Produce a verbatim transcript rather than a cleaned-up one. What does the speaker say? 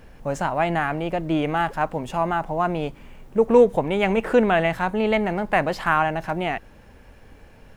โอ้ยสระว่ายน้ำนี่ก็ดีมากครับผมชอบมากเพราะว่ามีลูกๆผมนี่ยังไม่ขึ้นมาเลยครับนี่เล่นกันตั้งแต่เมื่อเช้าแล้วนะครับเนี่ย